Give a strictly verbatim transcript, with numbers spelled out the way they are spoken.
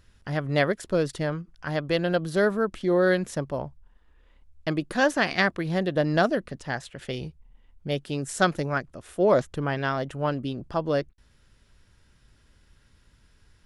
I have never exposed him. I have been an observer, pure and simple. And because I apprehended another catastrophe, making something like the fourth, to my knowledge, one being public,